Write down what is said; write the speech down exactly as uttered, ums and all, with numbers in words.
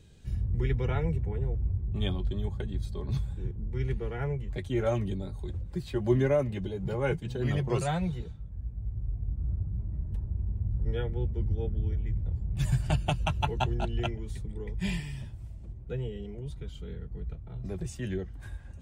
Были бы ранги, понял? Не, ну ты не уходи в сторону. Были бы ранги. Какие ранги, нахуй? Ты че, бумеранги, блядь, давай отвечай Были на вопрос. Были бы ранги. У меня был бы Global Elite, нахуй. По кунилингусу, бро. Да не, я не могу сказать, что я какой-то ас. Да ты Сильвер.